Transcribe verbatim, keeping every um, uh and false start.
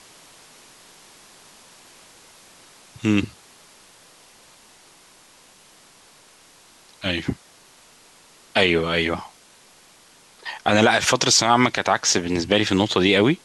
مم. ايوه، ايوه، ايوه. انا لا، فتره الثانويه العامه كانت عكس بالنسبه لي في النقطه دي قوي.